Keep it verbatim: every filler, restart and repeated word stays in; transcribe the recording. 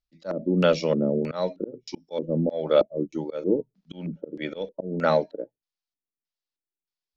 Transitar d'una zona a una altra suposa moure el jugador d'un servidor a un altre.